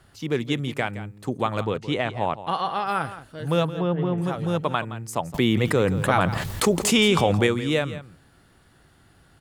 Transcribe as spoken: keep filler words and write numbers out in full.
ที่เบลเยียมมีการถูกวางระเบิดที่แอร์พอร์ตเมื่อเมื่อเมื่อเมื่อเมื่อประมาณสองปีไม่เกินประมาณทุกที่ของเบลเยียม